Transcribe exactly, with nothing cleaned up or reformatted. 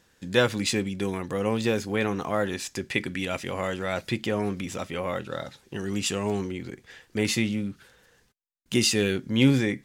You definitely should be doing, bro. Don't just wait on the artist to pick a beat off your hard drive. Pick your own beats off your hard drive and release your own music. Make sure you get your music